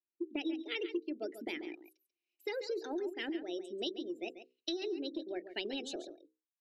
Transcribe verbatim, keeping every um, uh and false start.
that you've got to keep your books balanced. So she's always found a way to make music and make it work financially.